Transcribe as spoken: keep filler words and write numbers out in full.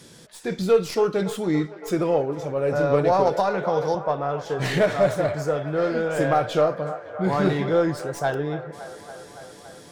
Petit épisode short and sweet, c'est drôle, ça va être euh, une bonne ouais, écoute. On perd le contrôle pas mal chez nous, dans cet épisode-là. Là, c'est euh, match-up. Hein? Ouais, les gars, ils se laissent aller.